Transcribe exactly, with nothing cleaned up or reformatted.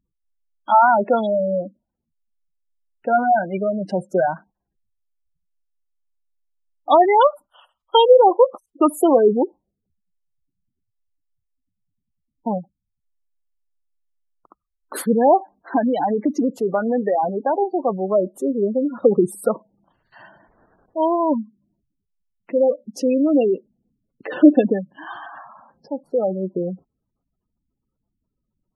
아, 그럼, 그러면 이거는 젖소야. 아니야? 아니라고? 젖소 말고? 어. 그래? 아니, 아니, 그치, 그치. 맞는데. 아니, 다른 소가 뭐가 있지? 그런 생각하고 있어. 어, 그래, 질문을, 그러면은, 젖소 아니고.